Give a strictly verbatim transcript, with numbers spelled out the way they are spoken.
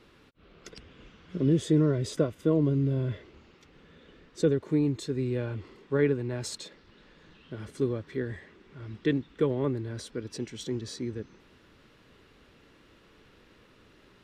I knew sooner I stopped filming. The this other queen to the uh, right of the nest uh, flew up here. Um, didn't go on the nest, but it's interesting to see that